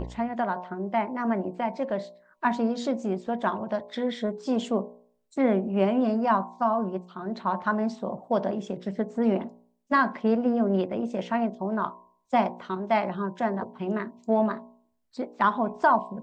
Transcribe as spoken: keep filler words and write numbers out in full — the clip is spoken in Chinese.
穿越到了唐代，那么你在这个二十一世纪所掌握的知识技术是远远要高于唐朝他们所获得一些知识资源，那可以利用你的一些商业头脑，在唐代然后赚得盆满钵满，然后造福